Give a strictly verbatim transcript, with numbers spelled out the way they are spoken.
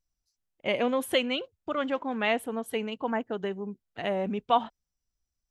É, eu não sei nem por onde eu começo, eu não sei nem como é que eu devo, é, me portar.